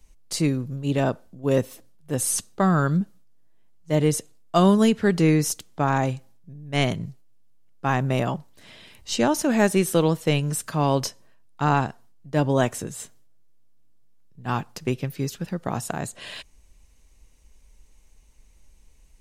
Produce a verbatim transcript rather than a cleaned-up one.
to meet up with the sperm that is only produced by men, by a male. She also has these little things called uh, double X's, not to be confused with her bra size.